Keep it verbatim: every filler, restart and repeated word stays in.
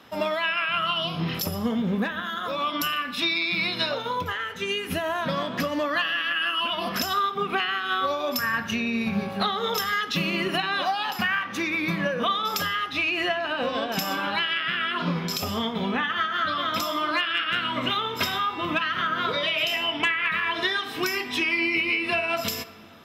Come around, come around, oh my Jesus, oh my Jesus. Don't come around, don't come around, oh my Jesus, oh my Jesus, oh my Jesus, oh my Jesus. Don't come around, come around, don't come around, don't come around. Well, my little sweet Jesus.